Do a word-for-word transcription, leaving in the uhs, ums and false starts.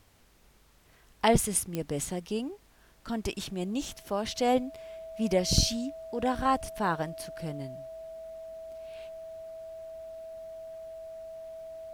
Als es mir besser ging, konnte ich mir nicht vorstellen, wieder Ski oder Rad fahren zu können.